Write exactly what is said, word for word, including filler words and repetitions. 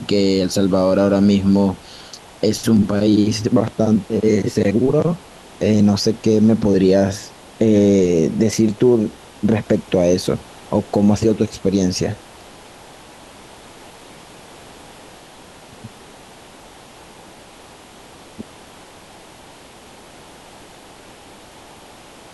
que El Salvador ahora mismo es un país bastante seguro. Eh, no sé qué me podrías eh, decir tú respecto a eso, o cómo ha sido tu experiencia.